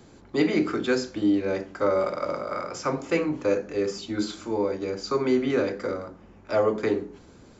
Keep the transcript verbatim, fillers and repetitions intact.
maybe it could just be like uh something that is useful I guess so maybe like a aeroplane